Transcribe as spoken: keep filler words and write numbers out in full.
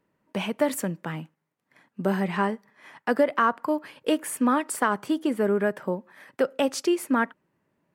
बेहतर सुन पाएं। बहरहाल, अगर आपको एक स्मार्ट साथी की ज़रूरत हो तो एच टी स्मार्ट